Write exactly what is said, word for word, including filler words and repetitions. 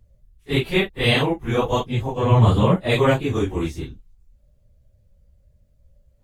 তেখেত তেওঁৰ প্ৰিয় পত্নীসকলৰ মাজৰ এগৰাকী হৈ পৰিছিল।